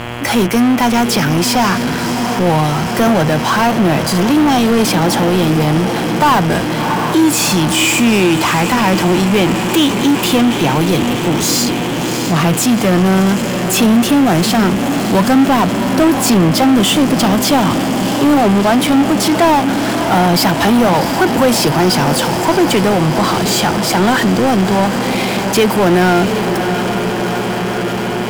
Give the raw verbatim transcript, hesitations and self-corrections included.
可以跟大家讲一下，我跟我的 partner 就是另外一位小丑演员 Bob 一起去台大儿童医院第一天表演的故事。我还记得呢，前一天晚上我跟 Bob 都紧张的睡不着觉，因为我们完全不知道呃小朋友会不会喜欢小丑，会不会觉得我们不好笑，想了很多很多。结果呢，